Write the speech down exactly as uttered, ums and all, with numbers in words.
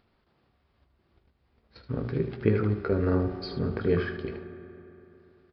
смотреть первый канал смотрешки.